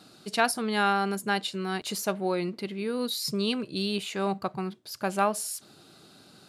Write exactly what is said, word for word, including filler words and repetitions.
Сейчас у меня назначено часовое интервью с ним и еще, как он сказал, с